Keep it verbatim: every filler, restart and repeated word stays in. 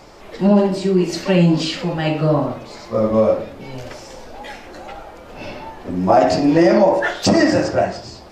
Mon Dieu is French for my God. For God. Yes. In the mighty name of Jesus Christ.